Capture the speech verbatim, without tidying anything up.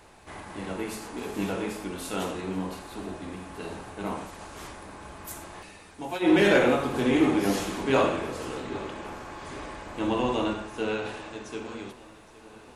neljateist, neljateistkümnes sajandi ei olnud sugugi mitte enam. Ma panin meelega natukene ilukirjanduslikku pealkirja sellele. Ja ma loodan, et, et see põhjus